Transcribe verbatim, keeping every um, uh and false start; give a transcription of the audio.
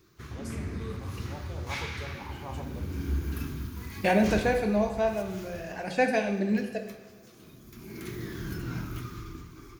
يعني انت شايف ان هو فعلا، انا شايف يعني من ان انت